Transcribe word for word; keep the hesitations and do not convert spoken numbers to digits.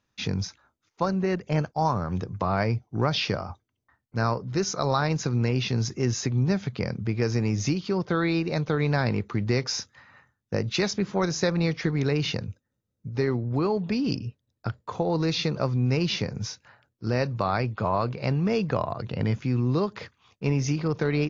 nations funded and armed by Russia. Now, this alliance of nations is significant because in Ezekiel thirty-eight and thirty-nine, it predicts that just before the seven-year tribulation, there will be a coalition of nations led by Gog and Magog. And if you look in Ezekiel thirty-eight